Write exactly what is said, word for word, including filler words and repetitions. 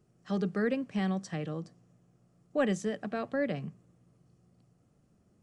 held a birding panel titled, "What is it about birding?"